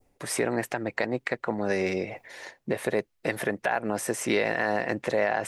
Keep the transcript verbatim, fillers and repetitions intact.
pusieron esta mecánica como de, de fre- enfrentar, no sé si eh, entre